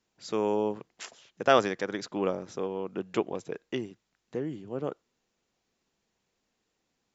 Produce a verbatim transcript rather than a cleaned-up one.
So that time I was in a Catholic school lah so the joke was that eh Terry why not